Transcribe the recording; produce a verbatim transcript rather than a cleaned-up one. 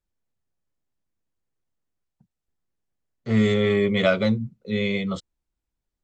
Eh, mira, acá en, eh,